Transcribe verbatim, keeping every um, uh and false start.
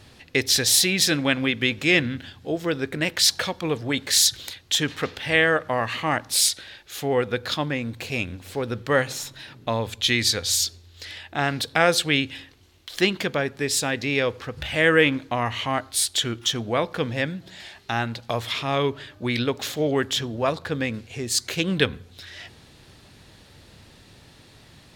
It's a season when we begin over the next couple of weeks to prepare our hearts for the coming King, for the birth of Jesus. And as we think about this idea of preparing our hearts to, to welcome him, and of how we look forward to welcoming his kingdom,